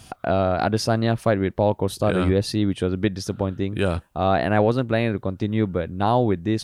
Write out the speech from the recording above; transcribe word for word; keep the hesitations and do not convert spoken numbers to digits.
uh, Adesanya fight with Paulo Costa, yeah. the U F C, which was a bit disappointing. Yeah. Uh, and I wasn't planning to continue, but now with this